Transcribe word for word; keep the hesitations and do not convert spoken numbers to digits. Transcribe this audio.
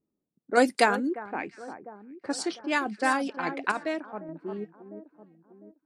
Roedd gan Price cysylltiadau ag Aberhonddu